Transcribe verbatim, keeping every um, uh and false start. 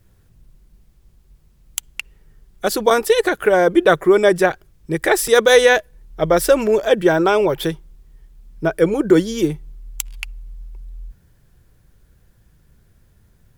Asubɔnten kakraa bi da kuro n'agya. Ne kɛseɛ bɛyɛ abasamu aduanan nwɔtwe, na emu dɔ yiye.